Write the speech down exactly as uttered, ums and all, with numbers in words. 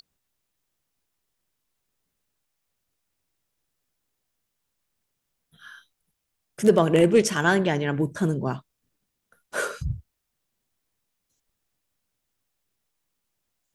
근데 막 랩을 잘하는 게 아니라 못하는 거야.